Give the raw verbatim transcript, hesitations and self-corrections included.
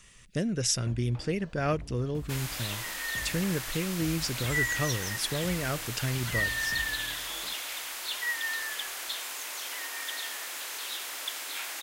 Then the sunbeam played about the little green plant, turning the pale leaves a darker color and swelling out the tiny buds.